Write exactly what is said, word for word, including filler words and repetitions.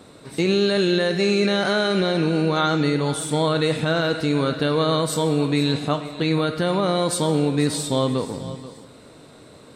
إلا الذين آمنوا وعملوا الصالحات وتواصوا بالحق وتواصوا بالصبر.